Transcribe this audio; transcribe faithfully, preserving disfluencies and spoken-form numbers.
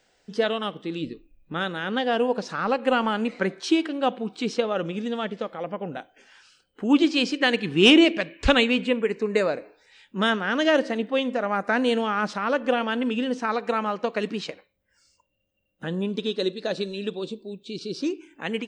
ఇచ్చారో నాకు తెలియదు. మా నాన్నగారు ఒక సాలగ్రామాన్ని ప్రత్యేకంగా పూజ చేసేవారు, మిగిలిన వాటితో కలపకుండా పూజ చేసి దానికి వేరే పెద్ద నైవేద్యం పెడుతుండేవారు. మా నాన్నగారు చనిపోయిన తర్వాత నేను ఆ సాలగ్రామాన్ని మిగిలిన సాలగ్రామాలతో కలిపేశాను. అన్నింటికీ కలిపి కాసి నీళ్లు పోసి పూజ చేసేసి అన్నిటికీ